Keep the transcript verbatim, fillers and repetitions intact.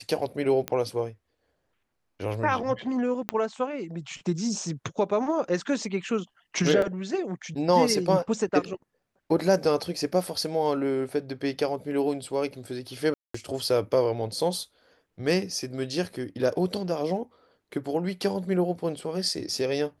C'est quarante mille euros pour la soirée. Genre, je me dis, quarante mille euros pour la soirée. Mais tu t'es dit, c'est pourquoi pas moi? Est-ce que c'est quelque chose, tu mais jalousais ou tu te non, c'est disais, il me pas. faut cet argent? Au-delà d'un truc, c'est pas forcément le fait de payer quarante mille euros une soirée qui me faisait kiffer, parce que je trouve ça n'a pas vraiment de sens, mais c'est de me dire qu'il a autant d'argent que pour lui, quarante mille euros pour une soirée, c'est c'est rien.